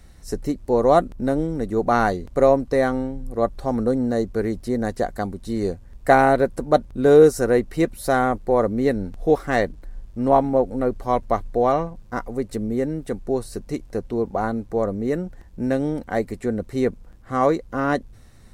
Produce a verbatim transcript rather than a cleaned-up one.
សិទ្ធិពលរដ្ឋនិងនយោបាយព្រមទាំងរដ្ឋធម្មនុញ្ញនៃប្រជាជាតិណាចក្រកម្ពុជាការរដ្ឋបិទលើសេរីភាពសារព័ត៌មានហួសហេតុនាំមកនៅផលប៉ះពាល់អវិជ្ជមានចំពោះសិទ្ធិទទួលបានព័ត៌មាននិងឯកជនភាពហើយអាច